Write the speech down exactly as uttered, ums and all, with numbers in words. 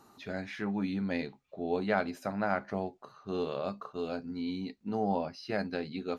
泉是位于美国亚利桑那州可可尼诺县的一个